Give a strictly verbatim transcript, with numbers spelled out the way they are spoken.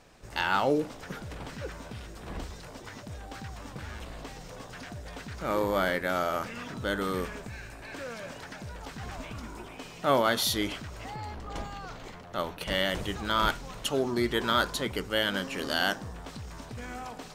Ow. Alright, uh, better... Oh, I see. Okay, I did not, totally did not take advantage of that.